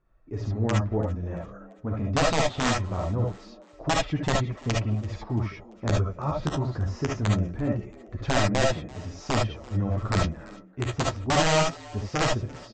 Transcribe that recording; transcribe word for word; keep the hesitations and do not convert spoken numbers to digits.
is more important than ever. When conditions change without notice, quick strategic thinking is crucial, and with obstacles consistently impending, determination is essential in overcoming them. It takes willingness, decisiveness,